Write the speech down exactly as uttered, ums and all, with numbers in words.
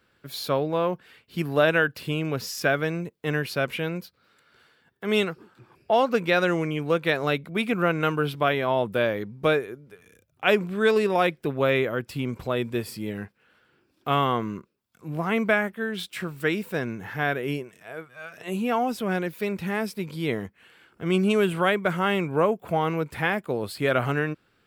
solo. He led our team with seven interceptions. I mean, altogether, when you look at, like, we could run numbers by you all day, but I really like the way our team played this year. Um, linebackers, Trevathan had a, uh, he also had a fantastic year. I mean, he was right behind Roquan with tackles. He had one hundred.